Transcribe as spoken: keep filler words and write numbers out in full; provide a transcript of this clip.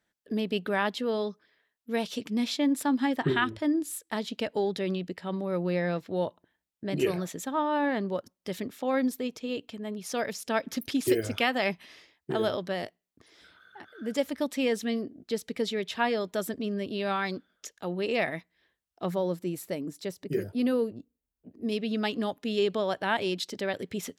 maybe gradual recognition somehow that mm. happens as you get older and you become more aware of what mental yeah. illnesses are and what different forms they take, and then you sort of start to piece yeah. it together yeah. a little bit. The difficulty is when just because you're a child doesn't mean that you aren't aware of all of these things. Just because, yeah. you know, maybe you might not be able at that age to directly piece it